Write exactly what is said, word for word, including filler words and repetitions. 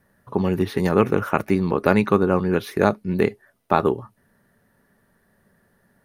como el diseñador del Jardín Botánico de la Universidad de Padua.